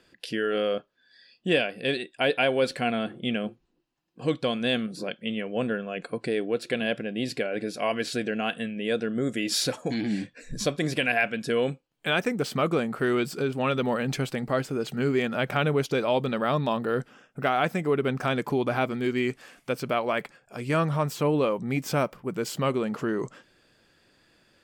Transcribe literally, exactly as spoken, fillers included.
Akira. Yeah, it, I, I was kind of, you know, hooked on them. It's like, and, you know, wondering like, okay, what's going to happen to these guys? Because obviously they're not in the other movies, so mm-hmm. something's going to happen to them. And I think the smuggling crew is, is one of the more interesting parts of this movie, and I kind of wish they'd all been around longer. Like, I think it would have been kind of cool to have a movie that's about, like, a young Han Solo meets up with this smuggling crew.